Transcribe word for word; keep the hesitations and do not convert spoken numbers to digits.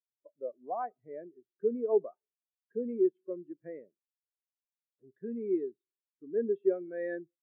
the right hand is Kunioba. Kuni is from Japan. And Kuni is a tremendous young man.